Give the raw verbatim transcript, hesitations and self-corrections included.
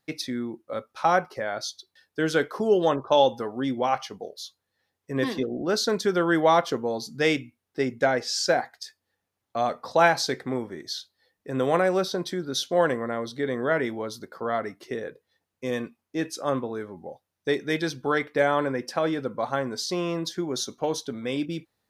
to a podcast. There's a cool one called The Rewatchables. And if hmm. you listen to The Rewatchables, they they dissect uh, classic movies. And the one I listened to this morning when I was getting ready was The Karate Kid. And it's unbelievable. They they just break down and they tell you the behind the scenes, who was supposed to maybe